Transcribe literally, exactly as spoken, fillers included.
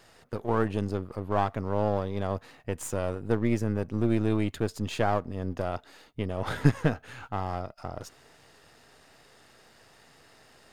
the origins of, of rock and roll. You know, it's uh, the reason that Louie Louie, Twist and Shout, and uh, you know, uh, uh,